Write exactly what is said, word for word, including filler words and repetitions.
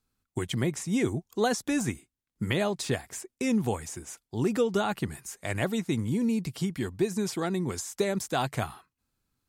which makes you less busy. Mail checks, invoices, legal documents, and everything you need to keep your business running with Stamps dot com.